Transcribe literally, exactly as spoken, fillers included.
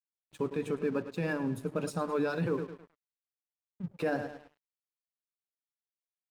छोटे छोटे बच्चे हैं उनसे परेशान हो जा रहे हो क्या?